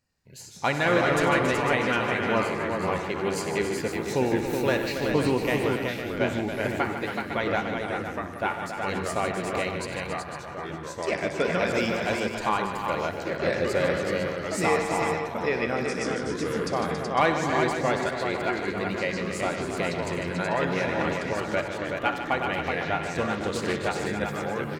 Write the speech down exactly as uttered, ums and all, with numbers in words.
I know at the time that it came out it wasn't like it was it was a full-fledged puzzle game, but the fact that you play that that that inside of the game's construct, yeah, but not as a as a time filler, as a sci-fi. Early nineties, it was a different time. I was surprised actually that the mini game inside of the game was in the early nineties, but that's quite major. That's done and dusted. That's in the